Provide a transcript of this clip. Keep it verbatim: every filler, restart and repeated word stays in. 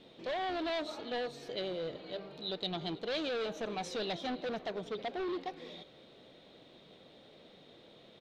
Todos los, los eh, lo que nos entregue de información la gente en esta consulta pública